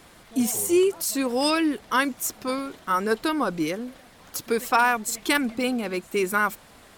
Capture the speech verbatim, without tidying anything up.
Ici, tu roules un petit peu en automobile. Tu peux faire du camping avec tes enfants.